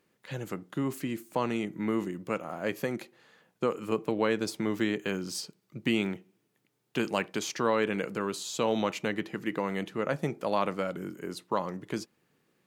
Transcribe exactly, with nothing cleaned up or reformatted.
kind of a goofy, funny movie. But I think the the, the way this movie is being de- like destroyed, and it, there was so much negativity going into it, I think a lot of that is, is wrong, because